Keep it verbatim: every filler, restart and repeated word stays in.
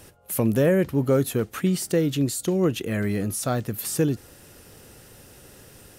From there, it will go to a pre-staging storage area inside the facility.